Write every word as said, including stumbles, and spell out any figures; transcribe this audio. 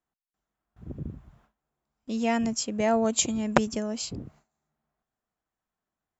я на тебя очень обиделась